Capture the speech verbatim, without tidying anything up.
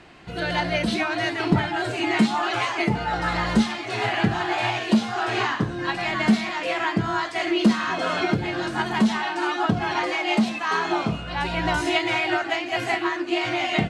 Son las lecciones de un pueblo sin memoria, que todo para pero no lee historia. Aquel de la guerra no ha terminado, los negros masacraron, no controlan el Estado. La gente viene, el orden que se mantiene.